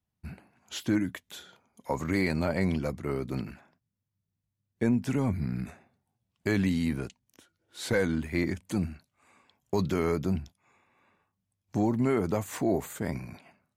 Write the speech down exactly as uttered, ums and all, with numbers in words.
styrkt av rena änglabröden. En dröm är livet, sällheten och döden, vår möda fåfäng,